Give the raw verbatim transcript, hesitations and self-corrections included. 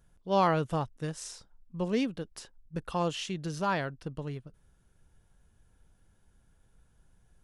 Laura thought this, believed it, because she desired to believe it.